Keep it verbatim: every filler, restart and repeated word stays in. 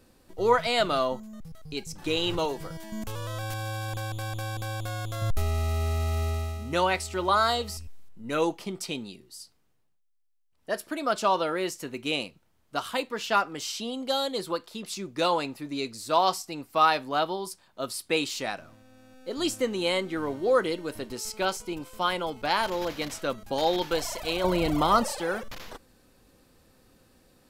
or ammo, it's game over. No extra lives, no continues. That's pretty much all there is to the game. The Hypershot machine gun is what keeps you going through the exhausting five levels of Space Shadow. At least in the end, you're rewarded with a disgusting final battle against a bulbous alien monster.